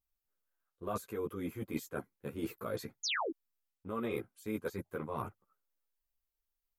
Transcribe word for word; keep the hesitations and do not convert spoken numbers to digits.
Laskeutui hytistä ja hihkaisi. No niin, siitä sitten vaan.